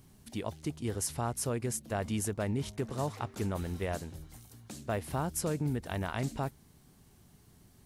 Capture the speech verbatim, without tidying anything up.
die Optik Ihres Fahrzeuges, da diese bei Nichtgebrauch abgenommen werden. Bei Fahrzeugen mit einer Einpark